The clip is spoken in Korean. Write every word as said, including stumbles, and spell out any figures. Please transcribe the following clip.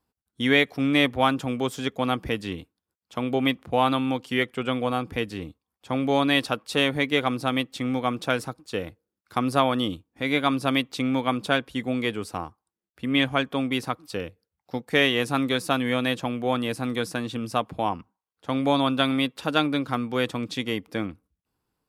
이외 국내 보안 정보 수집 권한 폐지, 정보 및 보안 업무 기획 조정 권한 폐지, 정보원의 자체 회계 감사 및 직무 감찰 삭제, 감사원이 회계 감사 및 직무 감찰 비공개 조사, 비밀 활동비 삭제, 국회 예산결산위원회 정보원 예산결산 심사 포함, 정보원 원장 및 차장 등 간부의 정치 개입 등